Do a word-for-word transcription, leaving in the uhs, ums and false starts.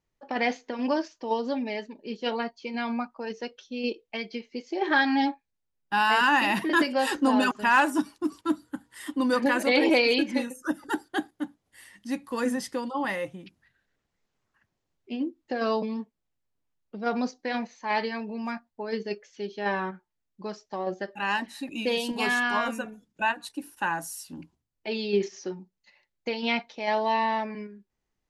Parece tão gostoso mesmo. E gelatina é uma coisa que é difícil errar, né? É Ah, é. simples e No meu gostosa. caso, no meu caso eu preciso Errei. disso, de coisas que eu não erre. Então, vamos pensar em alguma coisa que seja gostosa. Prati isso, Tenha gostosa, prática e fácil. isso. Tem aquela.